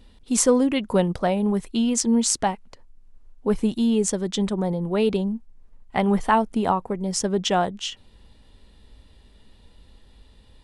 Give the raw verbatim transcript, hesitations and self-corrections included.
He saluted Gwynplaine with ease and respect, with the ease of a gentleman in waiting, and without the awkwardness of a judge.